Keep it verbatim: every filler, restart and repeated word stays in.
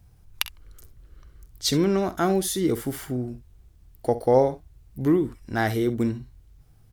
Kyim no ahosu yɛ fufuw, kɔkɔɔ, blue na ahabun.